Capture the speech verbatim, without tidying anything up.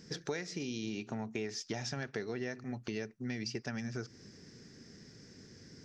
después y como que es- ya se me pegó, ya como que ya me vicié también esas.